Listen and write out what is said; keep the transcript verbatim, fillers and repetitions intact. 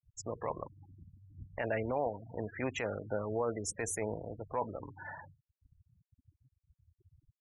it's no problem. And I know in future the world is facing the problem.